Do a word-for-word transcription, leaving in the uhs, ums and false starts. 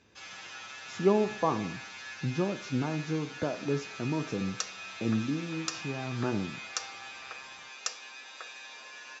Xiao Fang, George Nigel Douglas Hamilton, and Lee Chiaw Meng.